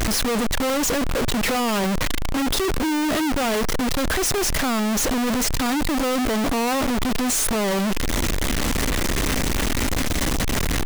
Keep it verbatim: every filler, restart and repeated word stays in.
where the toys are put to dry, and keep warm and bright until Christmas comes and it is time to load them all into his sleigh.